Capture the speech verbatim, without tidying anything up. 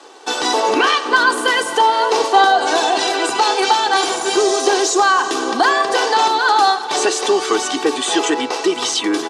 Maintenant c'est Stouffer, Spaghetti, goût de joie, maintenant. C'est Stouffer qui fait du surgelé délicieux.